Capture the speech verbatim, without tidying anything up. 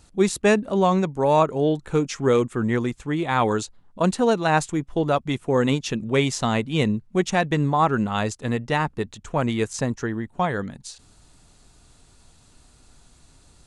We sped along the broad old coach road for nearly three hours until at last we pulled up before an ancient wayside inn which had been modernized and adapted to twentieth century requirements.